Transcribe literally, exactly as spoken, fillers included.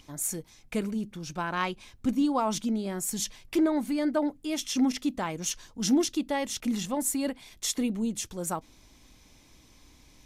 Carlitos Barai pediu aos guineenses que não vendam estes mosquiteiros, os mosquiteiros que lhes vão ser distribuídos pelas autoridades.